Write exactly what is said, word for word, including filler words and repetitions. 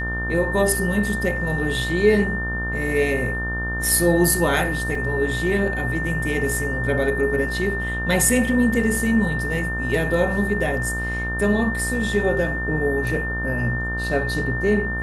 Eu gosto muito de tecnologia, é, sou usuário de tecnologia a vida inteira, assim, no trabalho corporativo, mas sempre me interessei muito, né? E adoro novidades. Então, logo que surgiu a da- o G- eh, ChatGPT,